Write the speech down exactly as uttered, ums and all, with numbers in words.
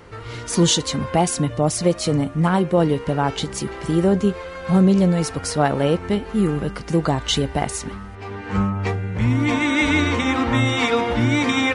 Slušat ćemo pesme posvećene najboljoj pevačici u prirodi, omiljenoj zbog svoje lepe i uvek drugačije pesme.